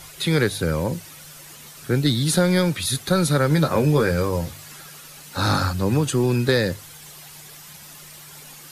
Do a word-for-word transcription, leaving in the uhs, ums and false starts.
팅을 했어요. 그런데 이상형 비슷한 사람이 나온 거예요. 아, 너무 좋은데